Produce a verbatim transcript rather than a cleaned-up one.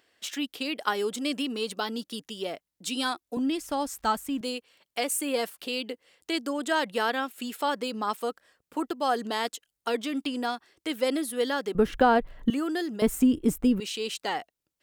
राश्ट्री खेढ आयोजनें दी मेजबानी कीती ऐ, जि'यां उन्नी सौ सतासी दे एसएएफ खेढ ते दो ज्हार ञारां फीफा दे माफक फुटबाल मैच अर्जेंटीना ते वेनेजुएला दे बश्कार लियोनेल मेस्सी इसदी विशेशता ऐ।